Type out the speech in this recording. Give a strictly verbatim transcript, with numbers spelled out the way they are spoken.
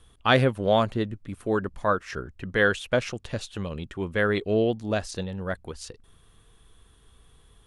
I have wanted, before departure, to bear special testimony to a very old lesson and requisite.